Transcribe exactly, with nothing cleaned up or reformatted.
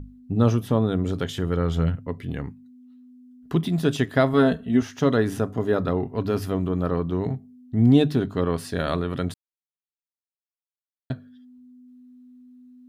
narzuconym, że tak się wyrażę, opiniom. Putin, co ciekawe, już wczoraj zapowiadał odezwę do narodu, nie tylko Rosja, ale wręcz